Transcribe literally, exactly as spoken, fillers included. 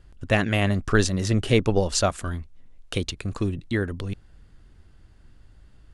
But that man in prison is incapable of suffering, Keita concluded irritably.